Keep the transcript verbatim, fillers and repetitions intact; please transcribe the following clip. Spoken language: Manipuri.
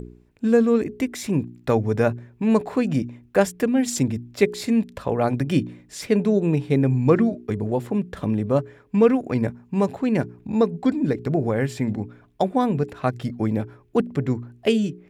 ꯂꯂꯣꯜ-ꯏꯇꯤꯛꯁꯤꯡ ꯇꯧꯕꯗ ꯃꯈꯣꯏꯒꯤ ꯀꯁꯇꯃꯔꯁꯤꯡꯒꯤ ꯆꯦꯛꯁꯤꯟ-ꯊꯧꯔꯥꯡꯗꯒꯤ ꯁꯦꯟꯗꯣꯡꯅ ꯍꯦꯟꯅ ꯃꯔꯨꯑꯣꯏꯕ ꯋꯥꯐꯝ ꯊꯝꯂꯤꯕ, ꯃꯔꯨꯑꯣꯏꯅ ꯃꯈꯣꯏꯅ ꯃꯒꯨꯟ ꯂꯩꯇꯕ ꯋꯥꯏꯌꯔꯁꯤꯡꯕꯨ ꯑꯋꯥꯡꯕ ꯊꯥꯛꯀꯤ ꯑꯣꯏꯅ ꯎꯠꯄꯗꯨ ꯑꯩ